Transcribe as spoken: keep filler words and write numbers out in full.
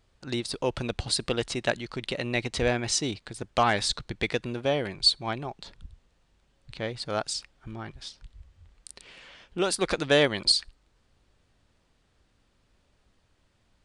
leaves open the possibility that you could get a negative M S E because the bias could be bigger than the variance. Why not? Okay, so that's a minus. Let's look at the variance.